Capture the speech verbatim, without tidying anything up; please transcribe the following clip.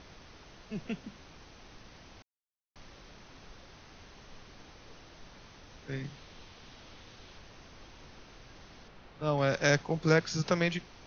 Sim. Não, é, é complexo também de